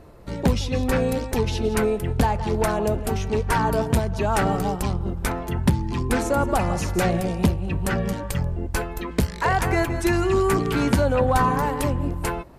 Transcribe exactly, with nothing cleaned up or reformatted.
Pushing me, pushing me, like you wanna push me out of my job. Mister Boss Man, I've got two kids and a wife.